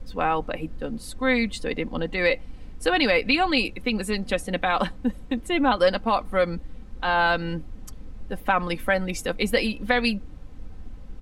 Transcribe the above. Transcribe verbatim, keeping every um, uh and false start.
as well, but he'd done Scrooge, so he didn't want to do it. So anyway, the only thing that's interesting about Tim Allen, apart from um, the family-friendly stuff, is that he very